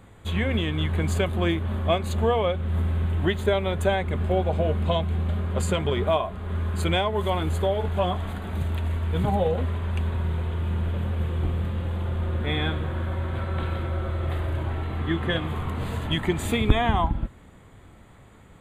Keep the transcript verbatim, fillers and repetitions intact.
Union, you can simply unscrew it, reach down in the tank, and pull the whole pump assembly up. So now we're going to install the pump in the hole, and you can you can see now